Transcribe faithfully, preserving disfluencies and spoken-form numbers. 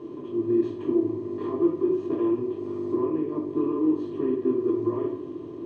These two, covered with sand, running up the little street in the bright